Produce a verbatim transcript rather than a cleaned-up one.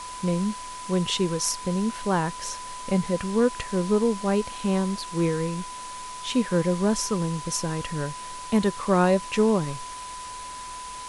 when she was spinning flax and had worked her little white hands weary, she heard a rustling beside her and a cry of joy.